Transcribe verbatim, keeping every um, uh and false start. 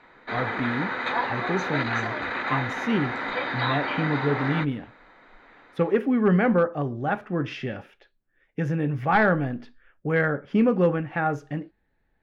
are B, hypothermia, and C, methemoglobinemia. So if we remember, a leftward shift is an environment where hemoglobin has an